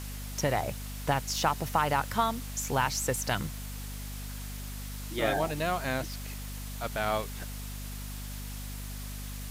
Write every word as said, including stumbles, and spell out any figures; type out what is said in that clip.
today. That's shopify.com slash system. Yeah. So I want to now ask about